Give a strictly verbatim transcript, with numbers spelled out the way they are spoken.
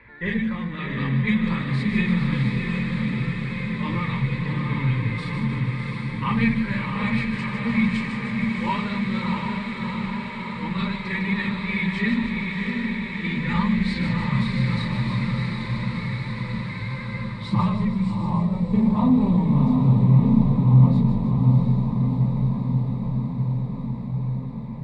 Delikanlılardan bir tanesi denizde. Allah rahmetlerine eylesin. Amerika'ya aşık çıktığı için bu adamlara onları temin ettiği için idam sırasında sadece Müslümanlık bir anla olmaz.